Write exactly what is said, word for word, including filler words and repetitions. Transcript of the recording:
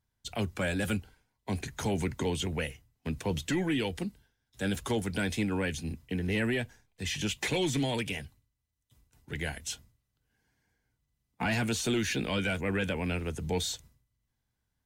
out by eleven until COVID goes away. When pubs do reopen, then if COVID nineteen arrives in, in an area, they should just close them all again. Regards. I have a solution. Oh, that I read that one out about the bus.